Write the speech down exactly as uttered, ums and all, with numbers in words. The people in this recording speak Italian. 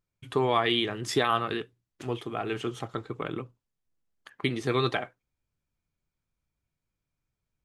hai l'anziano, ed è molto bello, mi è piaciuto un sacco anche quello. Quindi secondo te?